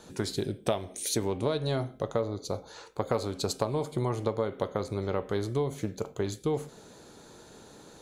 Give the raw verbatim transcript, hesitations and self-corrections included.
То есть там всего два дня показывается. Показывать остановки можно добавить, показывать номера поездов, фильтр поездов.